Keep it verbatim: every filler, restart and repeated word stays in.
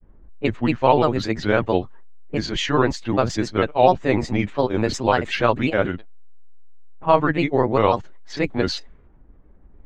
If we follow his example, his assurance to us is that all things needful in this life shall be added. Poverty or wealth, sickness,